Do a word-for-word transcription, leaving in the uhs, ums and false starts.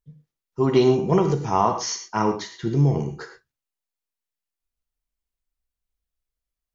holding one of the parts out to the monk.